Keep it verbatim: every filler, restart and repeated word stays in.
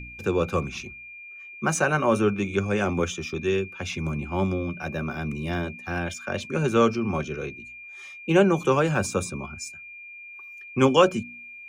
ارتباطا میشیم. مثلا آزردگی های انباشته شده، پشیمانی هامون، عدم امنیت، ترس، خشم یا هزار جور ماجرای دیگه. اینا نقطه های حساس ما هستن. نقاطی